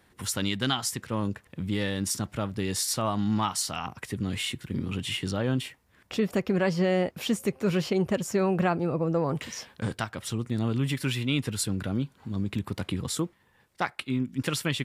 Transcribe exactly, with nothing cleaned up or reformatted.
powstanie jedenasty krąg, więc naprawdę jest cała masa aktywności, którymi możecie się zająć. Czy w takim razie wszyscy, którzy się interesują grami, mogą dołączyć? E, tak, absolutnie. Nawet ludzie, którzy się nie interesują grami. Mamy kilku takich osób. Tak, interesowanie się